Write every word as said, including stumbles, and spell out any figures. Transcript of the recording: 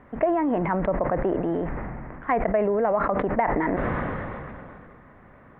ก็ยังเห็นทำตัวปกติดีใครจะไปรู้หรอว่าเขาคิดแบบนั้น